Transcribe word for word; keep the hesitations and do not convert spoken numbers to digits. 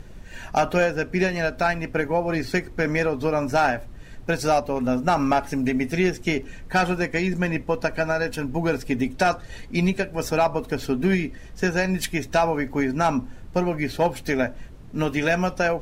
А тоа е запирање на тајни преговори со екс-премиерот Зоран Заев. Председател на ЗНАМ Максим Димитриевски кажа дека измени по така наречен бугарски диктат и никаква соработка со ДУИ се заеднички ставови кои ЗНАМ прво ги соопштиле, но дилемата е